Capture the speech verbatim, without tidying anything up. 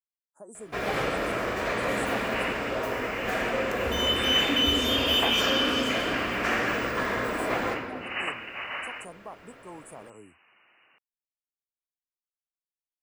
Hãy dừng chắc chắn bạn biết câu trả lời.